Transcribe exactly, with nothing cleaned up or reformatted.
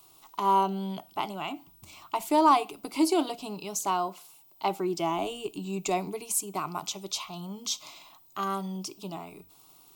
Um, but anyway, I feel like because you're looking at yourself every day, you don't really see that much of a change. And, you know,